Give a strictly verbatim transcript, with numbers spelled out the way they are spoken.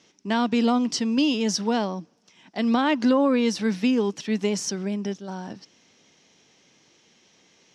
now belong to me as well, and my glory is revealed through their surrendered lives.